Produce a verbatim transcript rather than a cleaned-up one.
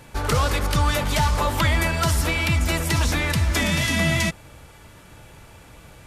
Продиктуй, як я повинен на світі цим жити.